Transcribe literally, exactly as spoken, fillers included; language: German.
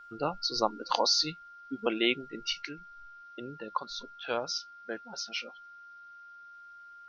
zusammen mit Rossi überlegen den Titel in der Konstrukteurs-Weltmeisterschaft.